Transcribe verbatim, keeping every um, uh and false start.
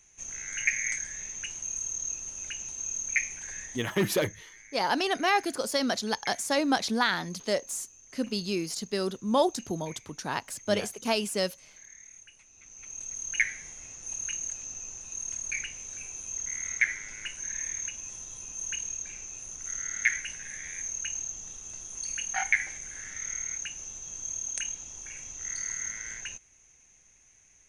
You know, so... Yeah, I mean, America's got so much, la- so much land that could be used to build multiple, multiple tracks, but yeah. it's the case of...